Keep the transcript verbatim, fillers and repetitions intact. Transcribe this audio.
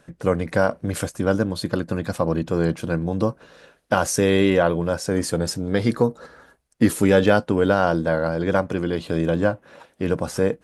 Electrónica, mi festival de música electrónica favorito, de hecho, en el mundo. Hace algunas ediciones en México y fui allá, tuve la, la- el gran privilegio de ir allá y lo pasé